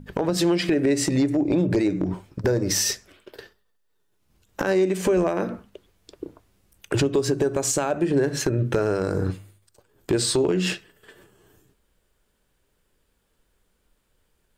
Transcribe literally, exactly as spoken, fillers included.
Mas vocês vão escrever esse livro em grego. Dane-se. Aí ele foi lá, juntou setenta sábios, né? setenta pessoas.